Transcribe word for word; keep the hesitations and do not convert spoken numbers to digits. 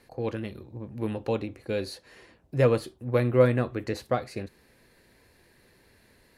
coordinate with my body, because there was, when growing up with dyspraxia,